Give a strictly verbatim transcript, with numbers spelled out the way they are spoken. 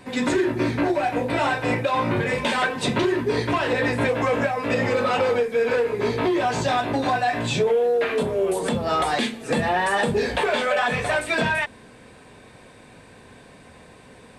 Boy, who can't be dumpling and chicken. My head is the program bigger than I always believe. Me a shot boy like Jones like that. Brother, that is a killer.